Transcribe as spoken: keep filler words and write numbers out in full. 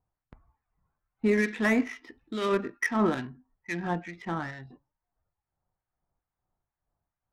He replaced Lord Cullen, who had retired.